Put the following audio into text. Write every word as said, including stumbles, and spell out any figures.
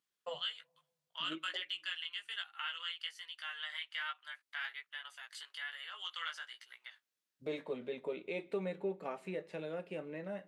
हो गई। और बजटिंग कर लेंगे, फिर आरओआई कैसे निकालना है, क्या अपना टारगेट प्लान ऑफ एक्शन क्या रहेगा, वो थोड़ा सा देख लेंगे। बिल्कुल बिल्कुल। एक तो मेरे को काफी अच्छा लगा कि हमने ना